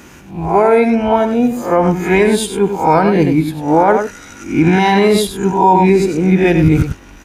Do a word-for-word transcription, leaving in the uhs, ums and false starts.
Borrowing money from friends to fund his work, he managed to publish independently.